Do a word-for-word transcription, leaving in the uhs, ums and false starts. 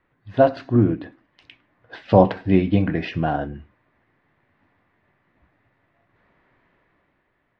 "That's good," thought the Englishman.